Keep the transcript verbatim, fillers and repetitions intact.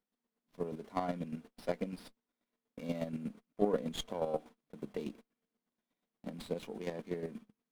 for the time in seconds, and four inch tall for the date. And so that's what we have here.